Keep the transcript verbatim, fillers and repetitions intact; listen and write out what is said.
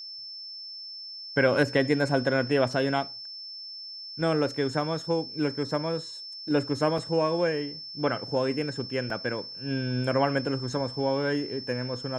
Pero es que hay tiendas alternativas. Hay una. No, los que usamos, Hu- los que usamos, los que usamos Huawei. Bueno, Huawei tiene su tienda, pero mm, normalmente los que usamos Huawei eh, tenemos una